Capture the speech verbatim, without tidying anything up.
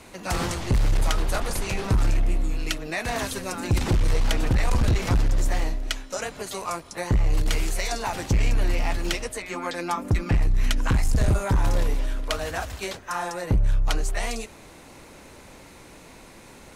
I don't know this talking tough, but see you how you people you leaving. And the answers gonna take you people, they claiming they don't really understand. Throw that pistol on the hand. Yeah, you say a lot, but you ain't really had a nigga take your word and off your man. Cause I still ride with it. Roll it up, get high with it. Understand you.